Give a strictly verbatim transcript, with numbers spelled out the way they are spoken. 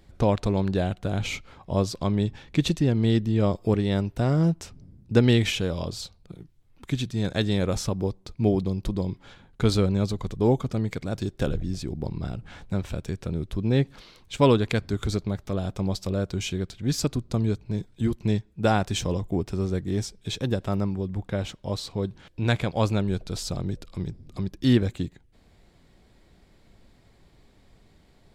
tartalomgyártás az, ami kicsit ilyen média orientált, de mégse az. Kicsit ilyen egyénre szabott módon tudom közölni azokat a dolgokat, amiket lehet, hogy egy televízióban már nem feltétlenül tudnék. És valahogy a kettő között megtaláltam azt a lehetőséget, hogy vissza tudtam jutni, jutni, de át is alakult ez az egész, és egyáltalán nem volt bukás az, hogy nekem az nem jött össze, amit, amit, amit évekig